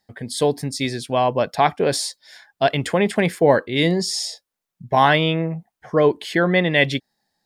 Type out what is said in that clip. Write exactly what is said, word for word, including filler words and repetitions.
consultancies as well. But talk to us uh, in twenty twenty-four, is buying procurement and education